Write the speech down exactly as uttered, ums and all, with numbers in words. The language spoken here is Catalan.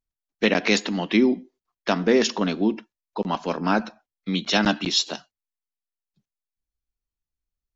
Per aquest motiu, també és conegut com a format mitjana pista.